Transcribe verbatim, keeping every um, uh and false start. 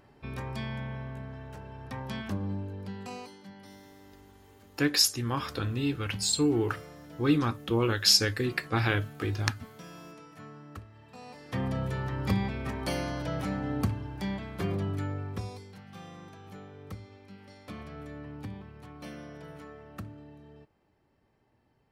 Teksti maht on niivõrd suur, võimatu oleks see kõik pähe õppida.